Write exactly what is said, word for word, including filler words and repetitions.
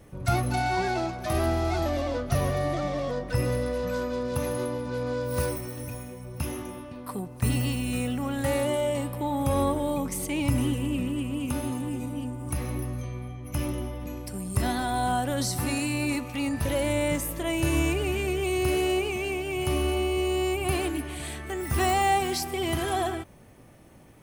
Copilule cu ochi senin, tu iarăși vii printre străini în peșteră.